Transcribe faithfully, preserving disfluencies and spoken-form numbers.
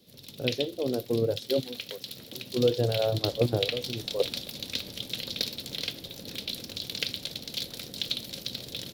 Presenta una coloració molt fosca, un color general marró negrós uniforme.